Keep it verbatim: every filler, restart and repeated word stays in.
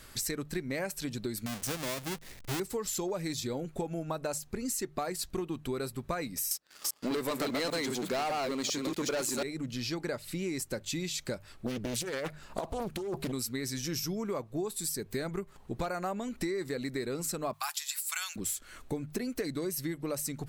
O terceiro trimestre de dois mil e dezenove reforçou a região como uma das principais produtoras do país. Um levantamento divulgado pelo Instituto Brasileiro de Geografia e Estatística, o I B G E, apontou que nos meses de julho, agosto e setembro, o Paraná manteve a liderança no abate de frangos, com trinta e dois vírgula cinco